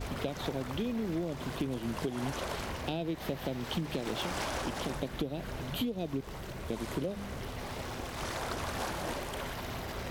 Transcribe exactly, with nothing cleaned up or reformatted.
Clark sera de nouveau impliqué dans une polémique avec sa femme Kim Kardashian et qui impactera durablement avec cela